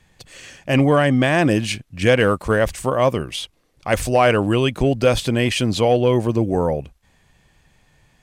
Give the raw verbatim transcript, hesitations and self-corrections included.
and where I manage jet aircraft for others. I fly to really cool destinations all over the world.